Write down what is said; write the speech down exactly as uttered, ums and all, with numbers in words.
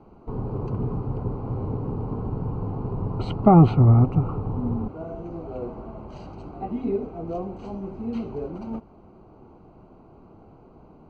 Spaanse water. Hier en dan kwam het hier naar binnen.